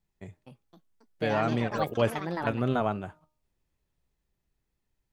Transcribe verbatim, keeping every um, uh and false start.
Te da miedo. O estando en la banda.